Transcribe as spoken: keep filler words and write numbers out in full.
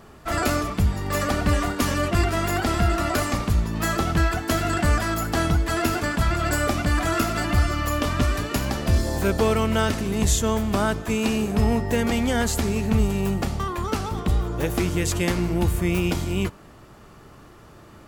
Δεν μπορώ να κλείσω μάτι ούτε μια στιγμή. Έφυγες και μου φύγει